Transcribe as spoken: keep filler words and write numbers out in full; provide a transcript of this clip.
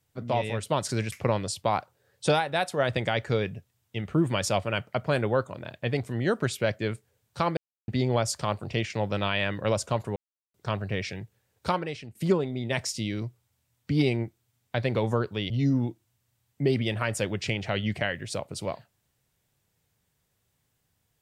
a thoughtful yeah, yeah. response because they're just put on the spot. So that, that's where I think I could improve myself, and I, I plan to work on that. I think from your perspective, combination being less confrontational than I am, or less comfortable with confrontation, combination feeling me next to you, being, I think, overtly, you maybe in hindsight would change how you carried yourself as well.